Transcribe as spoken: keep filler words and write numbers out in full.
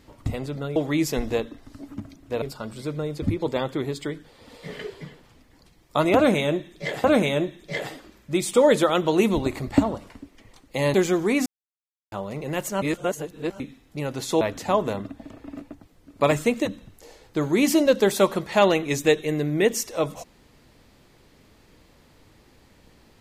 tens of millions. The whole reason that, that hundreds of millions of people down through history. On the other hand, on the other hand, these stories are unbelievably compelling. And there's a reason they're compelling, and that's not that's, you know, the soul I tell them. But I think that the reason that they're so compelling is that in the midst of